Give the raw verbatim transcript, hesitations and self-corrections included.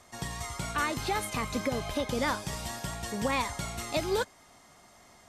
I just have to go pick it up. Well, it looks...